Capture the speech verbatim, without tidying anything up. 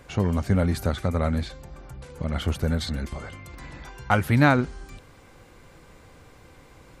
son los nacionalistas catalanes para sostenerse en el poder. Al final,